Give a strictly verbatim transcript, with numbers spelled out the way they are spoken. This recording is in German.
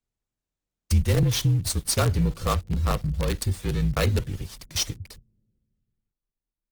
Die dänischen Sozialdemokraten haben heute für den Weiler-Bericht gestimmt.